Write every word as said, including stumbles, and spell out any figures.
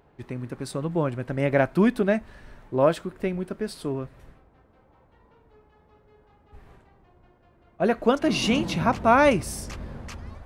Tem muita pessoa no bonde, mas também é gratuito, né? Lógico que tem muita pessoa. Olha quanta gente, rapaz!